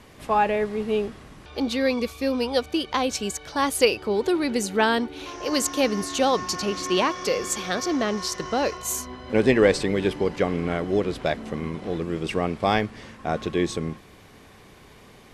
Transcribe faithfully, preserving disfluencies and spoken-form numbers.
fight everything. And during the filming of the eighties classic All the Rivers Run, it was Kevin's job to teach the actors how to manage the boats. And it was interesting, we just brought John uh, Waters back from All the Rivers Run fame uh, to do some